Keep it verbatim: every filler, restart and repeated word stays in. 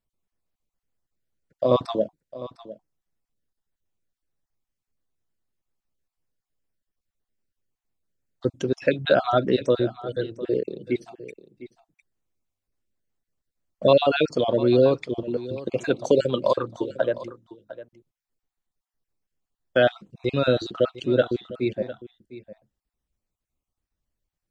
اه طبعا. اه طبعا. كنت بتحب العاب ايه طيب غير فيفا؟ اه لعبة العربيات والحاجات اللي بتاخدها من الارض والحاجات دي. فعلا دي ما ذكريات كبيرة قوي فيها يعني.